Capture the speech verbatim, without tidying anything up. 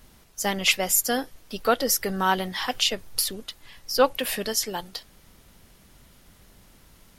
Seine Schwester, die Gottesgemahlin Hatschepsut, sorgte für das Land.